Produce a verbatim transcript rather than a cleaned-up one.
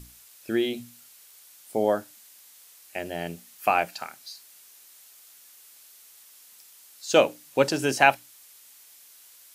three, four, and then five times. So, what does this have